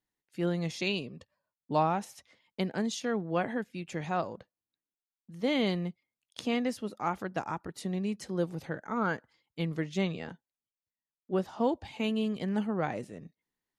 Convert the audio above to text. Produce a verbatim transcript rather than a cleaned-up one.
feeling ashamed, lost, and unsure what her future held. Then, Candace was offered the opportunity to live with her aunt in Virginia. With hope hanging in the horizon,